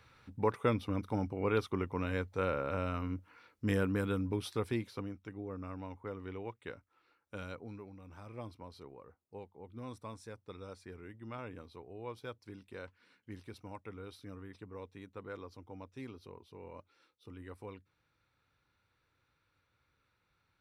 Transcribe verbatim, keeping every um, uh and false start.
bortskämt som jag inte kommer på vad det skulle kunna heta, eh, med, med en busstrafik som inte går när man själv vill åka eh, under, under en herrans massa år. Och, och någonstans sätter det där sig i ryggmärgen, så oavsett vilka, vilka smarta lösningar och vilka bra tidtabeller som kommer till så, så, så ligger folk